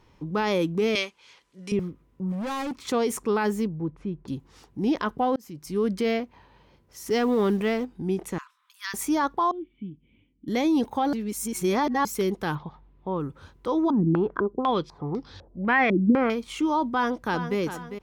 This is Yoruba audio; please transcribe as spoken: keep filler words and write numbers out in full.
gba ẹ̀gbẹ́ The Right Choice Classic Boutique ní apá òsì tí ó jẹ́ seven hundred mítà. Yà sí apá òsì lẹ́yìn Kọ́lá T V C Seada Center Hall tó wà ní apá ọ̀tún. Gba ẹ̀gbẹ́ Sure Banker Bet.